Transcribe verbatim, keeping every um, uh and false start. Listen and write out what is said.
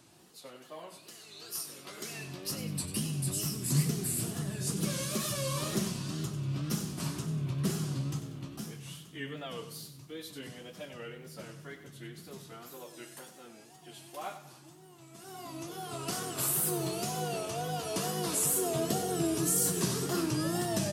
Söylemiş olmaz. Which, even though it's boosting and attenuating the same frequency, still sounds a lot different than just flat.